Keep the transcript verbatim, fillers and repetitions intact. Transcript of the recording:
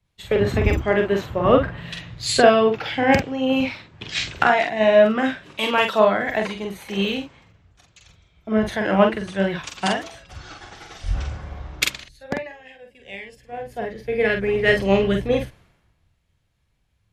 for the second part of this vlog. So currently I am in my car, as you can see. I'm gonna turn it on because it's really hot. So right now I have a few errands to run, so I just figured I'd bring you guys along with me.